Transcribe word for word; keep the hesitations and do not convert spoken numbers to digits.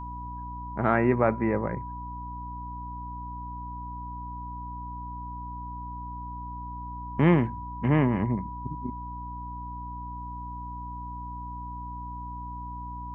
हाँ ये बात भी है भाई। हम्म हम्म हम्म, हम्म।